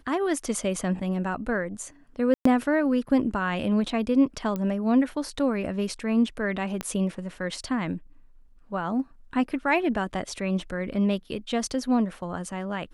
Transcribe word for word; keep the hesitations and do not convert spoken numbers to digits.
I was to say something about birds. There was never a week went by in which I didn't tell them a wonderful story of a strange bird I had seen for the first time. Well, I could write about that strange bird and make it just as wonderful as I liked.